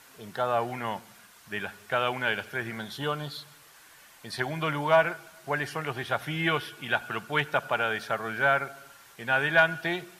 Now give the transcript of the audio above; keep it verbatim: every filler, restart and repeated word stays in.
en cada, uno de las, cada una de las tres dimensiones. En segundo lugar, cuáles son los desafíos y las propuestas para desarrollar en adelante.